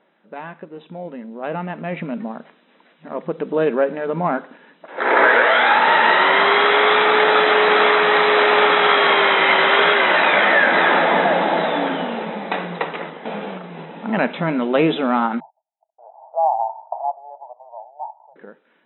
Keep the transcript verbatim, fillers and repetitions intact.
back of this molding, right on that measurement mark. I'll put the blade right near the mark. I'm going to turn the laser on.